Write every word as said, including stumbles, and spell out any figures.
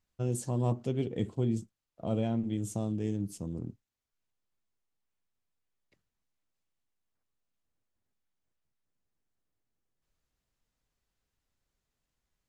Hani sanatta bir ekol iz- arayan bir insan değilim sanırım.